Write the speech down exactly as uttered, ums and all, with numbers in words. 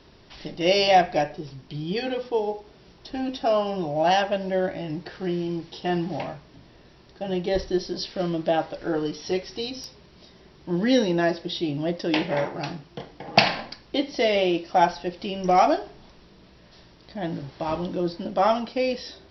Today I've got this beautiful two-tone lavender and cream Kenmore. I'm going to guess this is from about the early sixties. Really nice machine. Wait till you hear it run. It's a class fifteen bobbin. Kind of bobbin goes in the bobbin case.